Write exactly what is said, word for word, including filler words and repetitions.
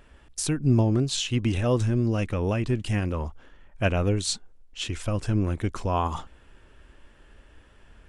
Certain moments she beheld him like a lighted candle, at others she felt him like a claw.